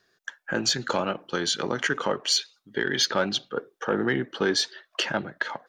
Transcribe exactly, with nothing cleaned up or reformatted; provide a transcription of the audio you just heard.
Henson Conant plays electric harps, various kinds, but primarily plays Camac harp.